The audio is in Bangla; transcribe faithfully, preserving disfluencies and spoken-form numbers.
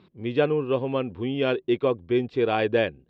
মিজানুর রহমান ভূঁইয়ার একক বেঞ্চ এ রায় দেন।